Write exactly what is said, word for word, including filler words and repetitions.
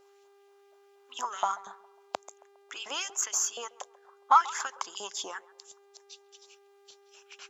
Милана. Привет, сосед. Альфа третья.